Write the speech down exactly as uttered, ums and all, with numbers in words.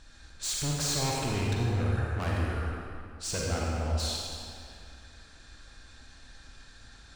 Speak softly to her, my dear, said Madame Moss.